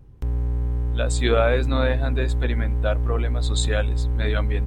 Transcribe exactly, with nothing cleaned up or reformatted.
Las ciudades no dejan de experimentar problemas sociales, medioambientales